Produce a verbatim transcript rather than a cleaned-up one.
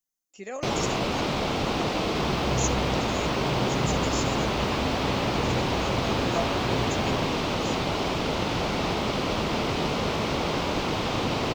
Tireu la sorra a sobre la llenya sense deixar-la i feu-la enlloc uns minuts.